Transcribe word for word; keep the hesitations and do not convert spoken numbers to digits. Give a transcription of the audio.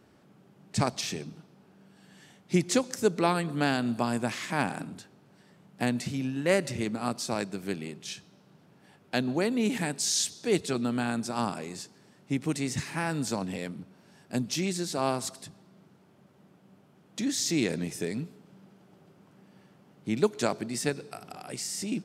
touch him. He took the blind man by the hand, and he led him outside the village. And when he had spit on the man's eyes, he put his hands on him, and Jesus asked, "Do you see anything?" He looked up and he said, "I see